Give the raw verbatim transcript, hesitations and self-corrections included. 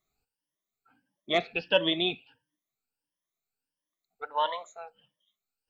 Yes, Mister Vineet. Good morning, sir.